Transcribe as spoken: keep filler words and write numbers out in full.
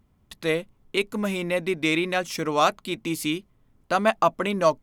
'ਤੇ ਇੱਕ ਮਹੀਨੇ ਦੀ ਦੇਰੀ ਨਾਲ ਸ਼ੁਰੂਆਤ ਕੀਤੀ ਸੀ ਤਾਂ ਮੈਂ ਆਪਣੀ ਨੌਕਰੀ